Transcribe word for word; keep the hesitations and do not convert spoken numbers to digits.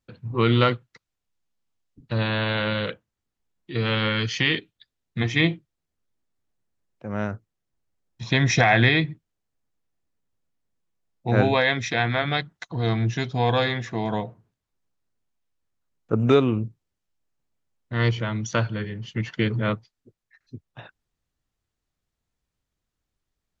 بقول لك آه آه شيء ماشي، تمام. بتمشي عليه حلو. وهو يمشي أمامك، ولو مشيت وراه يمشي وراه. الظل. ماشي يا عم، سهلة دي مش مشكلة، يلا.